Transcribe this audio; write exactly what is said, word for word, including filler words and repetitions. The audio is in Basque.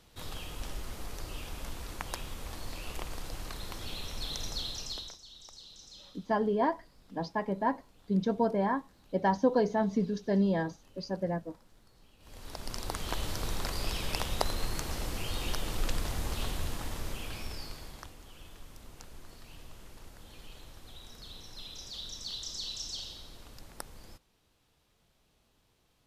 Hitzaldiak, dastaketak, pintxopotea eta azoka izan zituzten iaz, esaterako.